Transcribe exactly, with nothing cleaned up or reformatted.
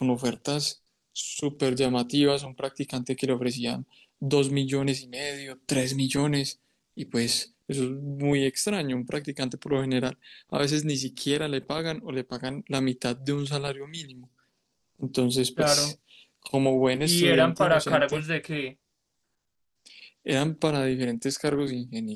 con ofertas súper llamativas, un practicante que le ofrecían dos millones y medio, tres millones, y pues eso es muy extraño. Un practicante por lo general a veces ni siquiera le pagan o le pagan la mitad de un salario mínimo. Entonces, Claro. pues, como buen ¿Y eran estudiante para inocente, cargos de qué? eran para diferentes cargos de ingeniería.